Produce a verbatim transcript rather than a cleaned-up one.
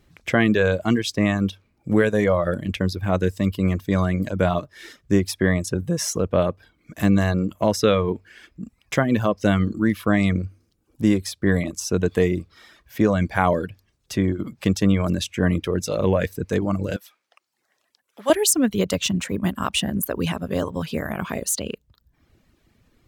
trying to understand where they are in terms of how they're thinking and feeling about the experience of this slip up. And then also trying to help them reframe the experience so that they feel empowered to continue on this journey towards a life that they want to live. What are some of the addiction treatment options that we have available here at Ohio State?